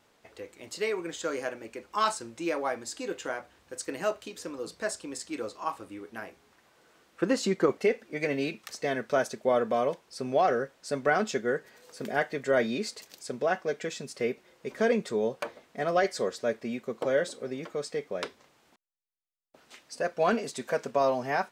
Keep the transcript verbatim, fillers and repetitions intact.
And today we're going to show you how to make an awesome D I Y mosquito trap that's going to help keep some of those pesky mosquitoes off of you at night. For this UCoke tip, you're going to need a standard plastic water bottle, some water, some brown sugar, some active dry yeast, some black electrician's tape, a cutting tool, and a light source like the UCoke Claris or the UCoke Stake Light. Step one is to cut the bottle in half